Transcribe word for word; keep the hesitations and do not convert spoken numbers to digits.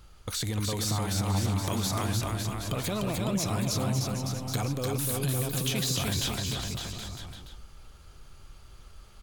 To get them both signed, both signed. But I kind of want one signed, so got them both and got the Chiefs signed.